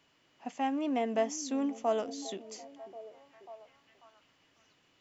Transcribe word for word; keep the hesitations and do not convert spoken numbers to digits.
her family members soon followed suit